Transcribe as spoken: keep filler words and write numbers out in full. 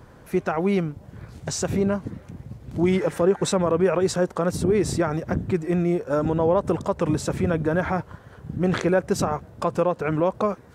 في تعويم السفينة. والفريق أسامة ربيع رئيس هيئة قناة السويس يعني أكد أن مناورات القطر للسفينة الجانحة من خلال تسع قاطرات عملاقة